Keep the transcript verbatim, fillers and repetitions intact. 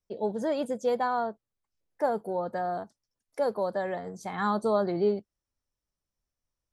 我不是一直接到各国的各国的人想要做履历